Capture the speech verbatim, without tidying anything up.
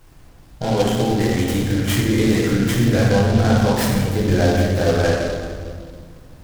On retrouve des viticultures et des cultures d'abonnement à proximité de la ville d'Albret.